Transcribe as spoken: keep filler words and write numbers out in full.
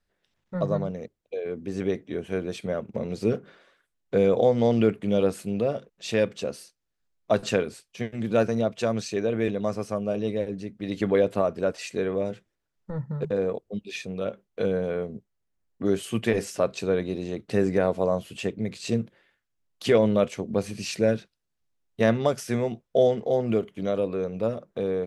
Hı Adam hı. hani e, bizi bekliyor sözleşme yapmamızı. E, on on dört gün arasında şey yapacağız. Açarız. Çünkü zaten yapacağımız şeyler belli. Masa sandalye gelecek. Bir iki boya tadilat işleri var. Hı hı. E, onun dışında e, böyle su tesisatçıları gelecek. Tezgaha falan su çekmek için. Ki onlar çok basit işler. Yani maksimum on on dört gün aralığında